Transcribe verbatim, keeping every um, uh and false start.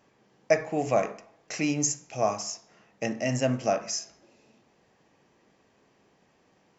Ocuvite, Cleanz Plus, and Enzyplex.